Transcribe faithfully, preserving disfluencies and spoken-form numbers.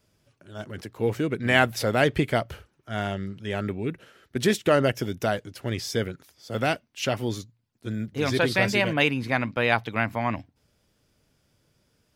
and that went to Caulfield. But now, so they pick up um, the Underwood. But just going back to the date, the twenty-seventh, so that shuffles the, the yeah, Zipping So Sandown meeting's going to be after grand final.